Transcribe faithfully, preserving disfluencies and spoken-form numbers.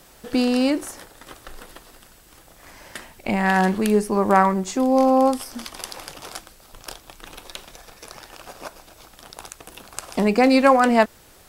beads. And we use little round jewels. And again, you don't want to have